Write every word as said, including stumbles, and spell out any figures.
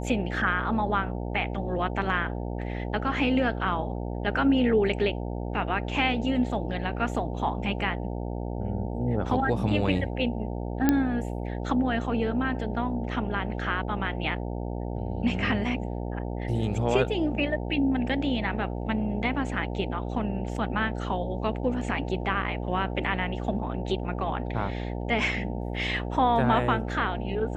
สินค้าเอามาวางแปะตรงรั้วตารางแล้วก็ให้เลือกเอาแล้วก็มีรูเล็กๆแบบว่าแค่ยื่นส่งเงินแล้วก็ส่งของให้กันนี่แบบเพเขาราะว่าที่กลัวขโมฟิยลิปปินส์เออขโมยเขาเยอะมากจนต้องทำร้านค้าประมาณเนี้ยในอืการมแลกสินค้าจริงเพราะว่าที่จริงฟิลิปปินส์มันก็ดีนะแบบมันได้ภาษาอังกฤษเนาะคนส่วนมากเขาก็พูดภาษาอังกฤษได้ เพราะว่าเป็นอาณานิคมของอังกฤษมาก่อน ครับแต่ พอใช่ มาฟังข่าวนี้รู้สึก